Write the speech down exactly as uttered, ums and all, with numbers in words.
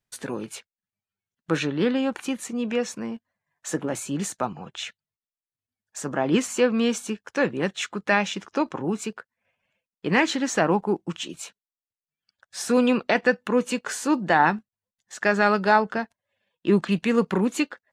строить. Пожалели ее птицы небесные, согласились помочь. Собрались все вместе, кто веточку тащит, кто прутик, и начали сороку учить. «Сунем этот прутик сюда», — сказала Галка, и укрепила прутик